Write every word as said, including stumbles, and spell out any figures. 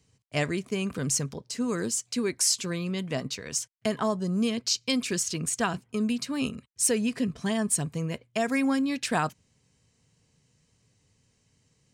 Everything from simple tours to extreme adventures and all the niche, interesting stuff in between. So you can plan something that everyone you're traveling